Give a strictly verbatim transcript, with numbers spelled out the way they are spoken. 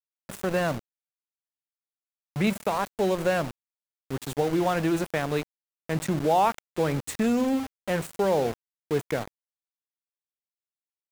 for them. Be thoughtful of them, which is what we want to do as a family, and to walk going to and fro with God.